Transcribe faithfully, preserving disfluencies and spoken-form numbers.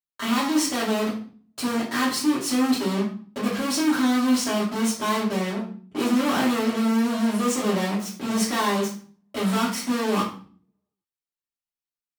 I have discovered, to an absolute certainty, that the person calling herself Miss Five-Bear is no other than the one who visited us in disguise at Voxville Walk.